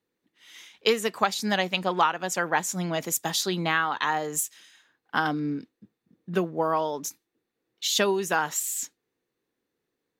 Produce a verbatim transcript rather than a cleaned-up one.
is a question that I think a lot of us are wrestling with, especially now as um, the world shows us